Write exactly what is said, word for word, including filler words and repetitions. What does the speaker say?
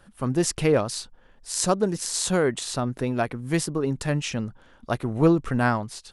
From this chaos suddenly surged something like a visible intention, like a will pronounced.